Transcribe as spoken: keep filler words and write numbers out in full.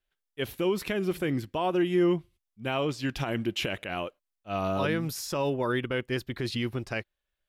if those kinds of things bother you, now's your time to check out. Um, I am so worried about this because you've been texting